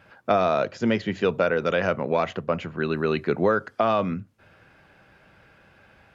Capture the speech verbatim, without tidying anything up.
uh, because it makes me feel better that I haven't watched a bunch of really, really good work. Um,